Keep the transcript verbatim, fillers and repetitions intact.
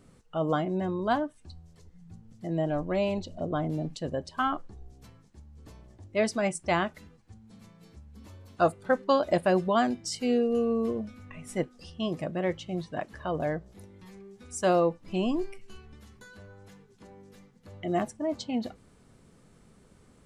align them left, and then arrange, align them to the top. There's my stack of purple. If I want to, I said pink, I better change that color. So pink, and that's going to change